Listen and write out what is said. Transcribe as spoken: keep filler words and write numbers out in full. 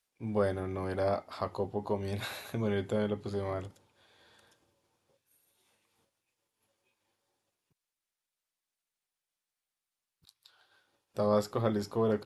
Bueno, no era Jacopo Comín. Bueno, yo también lo puse mal. Tabasco, Jalisco, Veracruz.